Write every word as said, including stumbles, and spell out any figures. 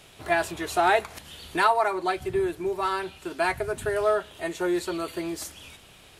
passenger side. Now what I would like to do is move on to the back of the trailer and show you some of the things